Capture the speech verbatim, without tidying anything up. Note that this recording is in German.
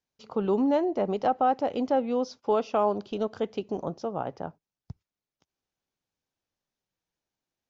Kolumnen der Mitarbeiter, Interviews, Vorschauen, Kinokritiken und so weiter.